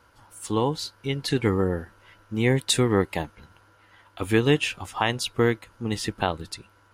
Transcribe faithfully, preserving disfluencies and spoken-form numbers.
Flows into the Ruhr near Trudorkampen, a village of Heinsberg municipality.